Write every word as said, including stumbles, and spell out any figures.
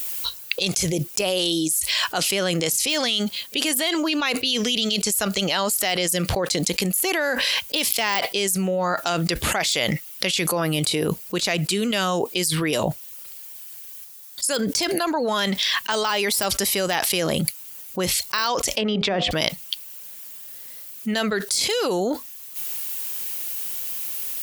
into the days of feeling this feeling, because then we might be leading into something else that is important to consider if that is more of depression that you're going into, which I do know is real. So tip number one, allow yourself to feel that feeling without any judgment. Number two,